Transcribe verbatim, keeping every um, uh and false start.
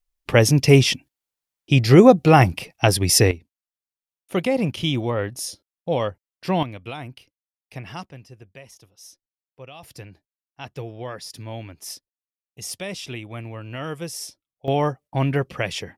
Presentation. He drew a blank, as we say. Forgetting key words, or drawing a blank, can happen to the best of us, but often at the worst moments, especially when we're nervous or under pressure.